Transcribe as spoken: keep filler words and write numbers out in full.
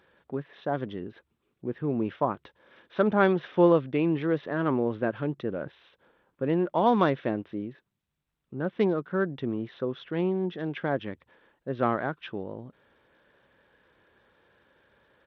with savages, with whom we fought, sometimes full of dangerous animals that hunted us, but in all my fancies, nothing occurred to me so strange and tragic as our actual